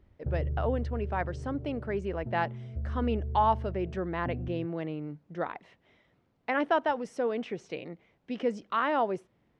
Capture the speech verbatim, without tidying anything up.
but oh and twenty-five or something crazy like that, coming off of a dramatic game-winning drive. And I thought that was so interesting because I always